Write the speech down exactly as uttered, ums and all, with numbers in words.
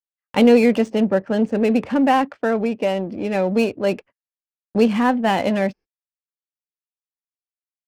I know you're just in Brooklyn, so maybe come back for a weekend, you know, we like, we have that in our